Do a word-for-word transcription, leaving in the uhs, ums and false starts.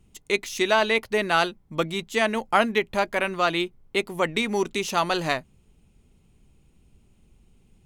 ਇੱਕ ਸ਼ਿਲਾਲੇਖ ਦੇ ਨਾਲ ਬਗੀਚਿਆਂ ਨੂੰ ਅਣਡਿੱਠਾ ਕਰਨ ਵਾਲੀ ਇੱਕ ਵੱਡੀ ਮੂਰਤੀ ਸ਼ਾਮਲ ਹੈ।